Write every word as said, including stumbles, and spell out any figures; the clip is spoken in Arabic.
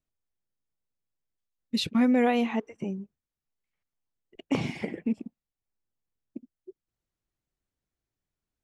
مش مهم رأي حد تاني.